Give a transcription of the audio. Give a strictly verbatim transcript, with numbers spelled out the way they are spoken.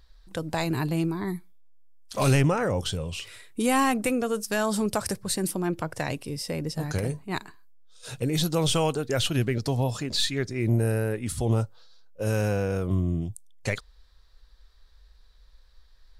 dat bijna alleen maar. Alleen maar ook zelfs? Ja, ik denk dat het wel zo'n tachtig procent van mijn praktijk is, zedenzaken. Oké. Okay. Ja. En is het dan zo, dat, ja sorry, daar ben ik er toch wel geïnteresseerd in, uh, Yvonne. Um, kijk,